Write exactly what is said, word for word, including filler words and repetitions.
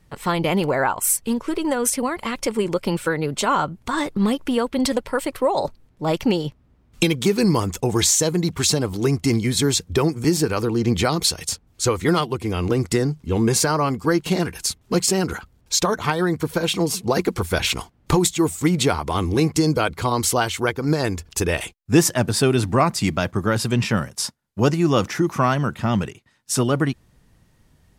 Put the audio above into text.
find anywhere else, including those who aren't actively looking for a new job, but might be open to the perfect role, like me. In a given month, over seventy percent of LinkedIn users don't visit other leading job sites. So if you're not looking on LinkedIn, you'll miss out on great candidates, like Sandra. Start hiring professionals like a professional. Post your free job on linkedin.com slash recommend today. This episode is brought to you by Progressive Insurance. Whether you love true crime or comedy, celebrity...